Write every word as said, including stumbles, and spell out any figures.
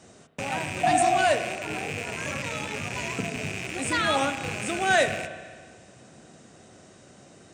Anh Dũng ơi! Anh Dũng hả? Dũng ơi!